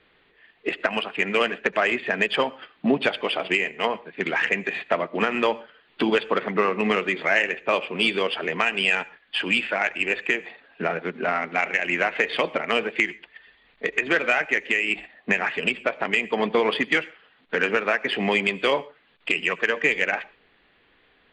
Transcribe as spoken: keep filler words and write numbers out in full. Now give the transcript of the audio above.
estamos haciendo en este país, se han hecho muchas cosas bien, ¿no? Es decir, la gente se está vacunando. Tú ves, por ejemplo, los números de Israel, Estados Unidos, Alemania, Suiza, y ves que la, la, la realidad es otra, ¿no? Es decir, es verdad que aquí hay negacionistas también, como en todos los sitios, pero es verdad que es un movimiento que yo creo que gracias